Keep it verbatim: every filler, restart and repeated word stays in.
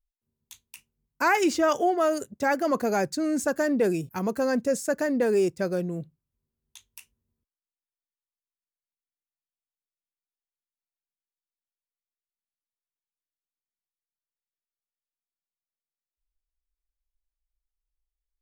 Aisha Umar ta gama karatun sakandare a makarantar sakandare ta Rano.